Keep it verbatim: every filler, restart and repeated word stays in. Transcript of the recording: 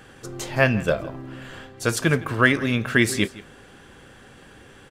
ten though. So that's going to greatly increase the